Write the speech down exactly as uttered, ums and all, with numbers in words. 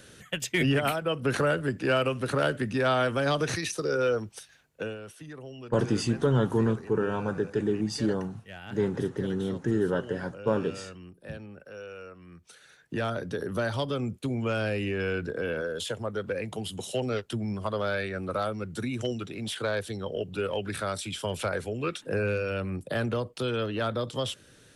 Natuurlijk. Ja, dat begrijp ik. Ja, dat begrijp ik. Ja, wij hadden gisteren uh, vierhonderd... Participa en algunos programas de televisión, de entretenimiento y debates actuales. Uh, en... Uh, Ja, de, wij hadden toen wij uh, de, uh, zeg maar de bijeenkomst begonnen, toen hadden wij een ruime driehonderd inschrijvingen op de obligaties van vijfhonderd. Uh, en dat, uh, ja, dat was